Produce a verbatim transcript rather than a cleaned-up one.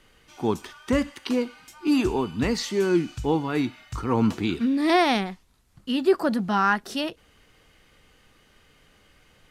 kod tetke i odnesi joj ovaj krompir. Ne, idi kod bake